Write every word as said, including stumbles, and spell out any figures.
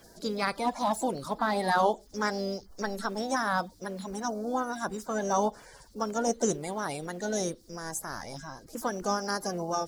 กินยาแก้แพ้ฝุ่นเข้าไปแล้วมันมันทำให้ยามันทำให้เราง่วงอะค่ะพี่เฟิร์นแล้วมันก็เลยตื่นไม่ไหวมันก็เลยมาสายค่ะพี่เฟิร์นก็น่าจะรู้ว่า